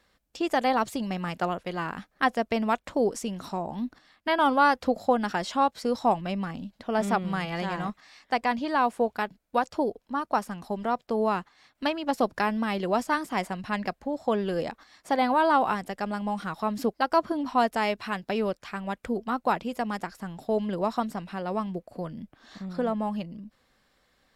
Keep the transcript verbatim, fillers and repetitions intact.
ที่จะได้รับสิ่งใหม่ๆตลอดเวลาอาจจะเป็นวัตถุสิ่งของแน่นอนว่าทุกคนนะคะชอบซื้อของใหม่ๆโทรศัพท์ใหม่อะไรอย่างเงี้ยเนาะแต่การที่เราโฟกัสวัตถุมากกว่าสังคมรอบตัวไม่มีประสบการณ์ใหม่หรือว่าสร้างสายสัมพันธ์กับผู้คนเลยอ่ะแสดงว่าเราอาจจะกำลังมองหาความสุขแล้วก็พึงพอใจผ่านประโยชน์ทางวัตถุมากกว่าที่จะมาจากสังคมหรือว่าความสัมพันธ์ระหว่างบุคคลคือเรามองเห็น